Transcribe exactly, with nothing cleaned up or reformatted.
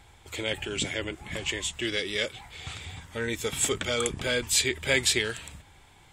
connectors. I haven't had a chance to do that yet. Underneath the foot pad, pads, pegs here.